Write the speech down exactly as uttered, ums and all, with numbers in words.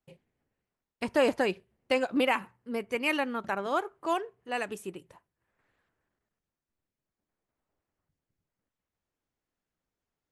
Estoy, estoy. Tengo, mira, me tenía el anotador con la lapicita.